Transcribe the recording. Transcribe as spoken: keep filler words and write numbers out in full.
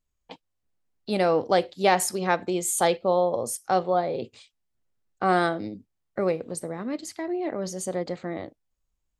you know, like, yes, we have these cycles of like, um, or wait, was the rabbi describing it, or was this at a different?